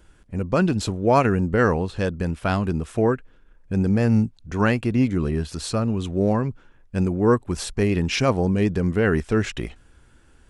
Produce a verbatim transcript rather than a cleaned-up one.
An abundance of water in barrels had been found in the fort, and the men drank it eagerly as the sun was warm and the work with spade and shovel made them very thirsty.